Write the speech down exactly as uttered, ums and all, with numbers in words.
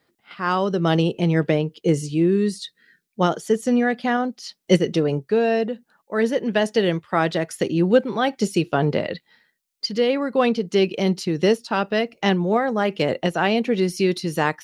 how the money in your bank is used while it sits in your account? Is it doing good? Or is it invested in projects that you wouldn't like to see funded? Today, we're going to dig into this topic and more like it as I introduce you to Zach